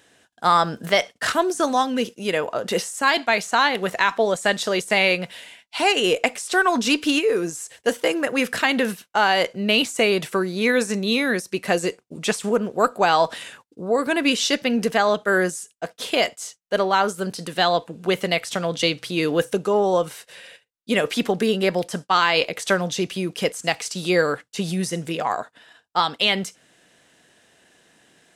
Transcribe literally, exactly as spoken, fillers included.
um, that comes along the, you know, just side by side with Apple essentially saying, hey, external G P Us, the thing that we've kind of uh, naysayed for years and years because it just wouldn't work well, we're going to be shipping developers a kit that allows them to develop with an external G P U with the goal of, you know, people being able to buy external G P U kits next year to use in V R. Um, and